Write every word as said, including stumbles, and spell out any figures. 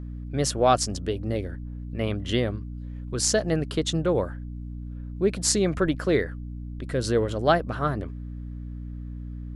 Miss Watson's big nigger, named Jim, was setting in the kitchen door. We could see him pretty clear, because there was a light behind him.